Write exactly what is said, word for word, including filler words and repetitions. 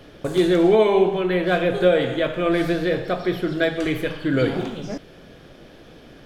On disait wow pour les arrêter, puis après on les faisait taper sur le nez pour les faire culer.